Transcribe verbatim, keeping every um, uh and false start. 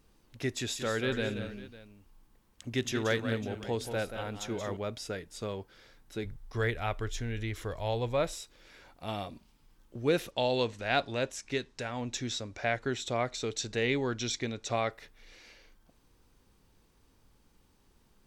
get you started, get started and, and get you get right, and we'll post that onto our website. So it's a great opportunity for all of us. Um, with all of that, let's get down to some Packers talk. So today we're just going to talk